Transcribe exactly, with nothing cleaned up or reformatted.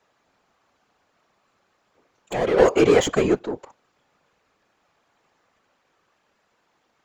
орел и решка ютуб